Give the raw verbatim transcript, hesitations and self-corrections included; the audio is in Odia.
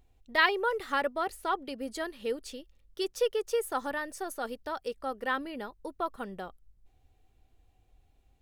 ଡାଇମଣ୍ଡ ହାର୍ବର ସବଡିଭିଜନ ହେଉଛି କିଛି କିଛି ସହରାଂଶ ସହିତ ଏକ ଗ୍ରାମୀଣ ଉପଖଣ୍ଡ ।